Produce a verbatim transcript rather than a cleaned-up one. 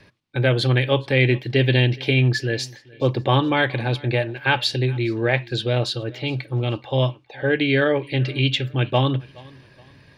And that was when I updated the Dividend Kings list. But the bond market has been getting absolutely wrecked as well. So I think I'm going to put thirty euro into each of my bond